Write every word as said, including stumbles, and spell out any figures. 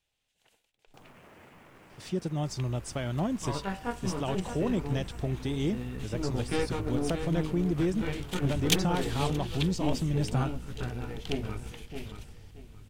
vierter neunzehnhundertzweiundneunzig ist laut chroniknet punkt de der sechsundsechzigste Geburtstag von der Queen gewesen und an dem Tag haben noch Bundesaußenminister